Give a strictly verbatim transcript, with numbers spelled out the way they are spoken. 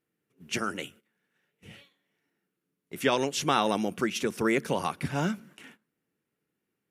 journey. If y'all don't smile, I'm going to preach till three o'clock, huh?